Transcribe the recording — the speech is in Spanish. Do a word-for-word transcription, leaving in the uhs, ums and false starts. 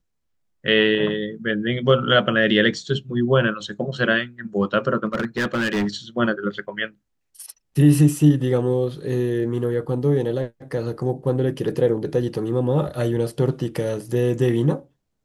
Eh, venden, bueno, la panadería El Éxito es muy buena, no sé cómo será en, en Bogotá, pero acá en Barranquilla la panadería El Éxito es buena, te la recomiendo. Sí, sí, sí, digamos, eh, mi novia cuando viene a la casa, como cuando le quiere traer un detallito a mi mamá, hay unas torticas de, de vino.